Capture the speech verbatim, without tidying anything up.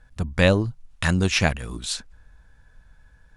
The Bell and the Shadows.